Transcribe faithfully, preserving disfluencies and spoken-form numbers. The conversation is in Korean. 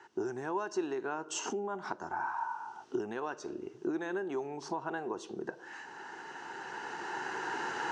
은혜와 진리가 충만하더라. 은혜와 진리. 은혜는 용서하는 것입니다.